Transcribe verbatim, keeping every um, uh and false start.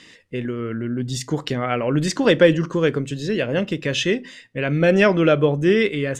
Et le, le, le discours qui est... Alors, le discours n'est pas édulcoré, comme tu disais, il n'y a rien qui est caché, mais la manière de l'aborder est assez